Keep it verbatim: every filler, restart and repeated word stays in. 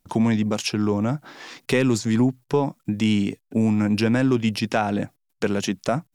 Comune di Barcellona, che è lo sviluppo di un gemello digitale per la città,